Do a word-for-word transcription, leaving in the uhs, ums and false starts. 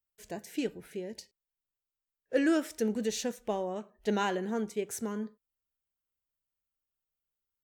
dat Viro fehlt. E luft dem gute Schiffbauer, dem malen Handwerksmann.